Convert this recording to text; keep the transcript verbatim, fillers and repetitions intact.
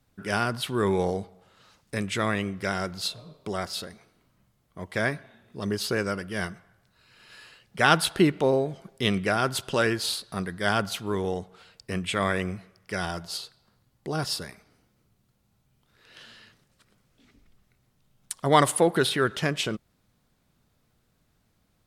God's rule, enjoying God's blessing. Okay? Let me say that again. God's people in God's place, under God's rule, enjoying God's blessing. I want to focus your attention